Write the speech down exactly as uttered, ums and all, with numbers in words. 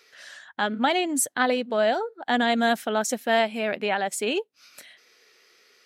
Um, my name's Ali Boyle, and I'm a philosopher here at the L S E.